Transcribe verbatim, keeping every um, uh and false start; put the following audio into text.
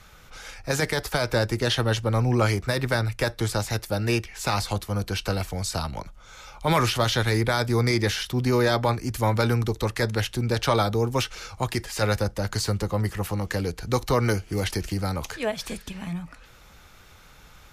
Ezeket feltehetik es em es-ben a nulla hét negyven kétszázhetvennégy százhatvanötös telefonszámon. A Marosvásárhelyi Rádió négyes stúdiójában itt van velünk dr. Kedves Tünde, családorvos, akit szeretettel köszöntök a mikrofonok előtt. Doktornő, jó estét kívánok! Jó estét kívánok!